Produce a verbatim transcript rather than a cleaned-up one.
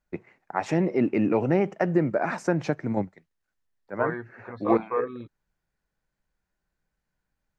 عشان ال- الاغنيه تقدم باحسن شكل ممكن. تمام. طيب ممكن و... اسالك سؤال؟